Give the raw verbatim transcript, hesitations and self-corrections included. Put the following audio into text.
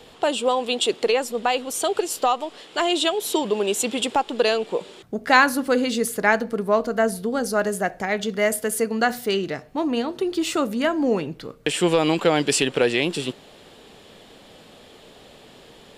João vinte e três, no bairro São Cristóvão, na região sul do município de Pato Branco. O caso foi registrado por volta das duas horas da tarde desta segunda-feira, momento em que chovia muito. A chuva nunca é um empecilho para a gente.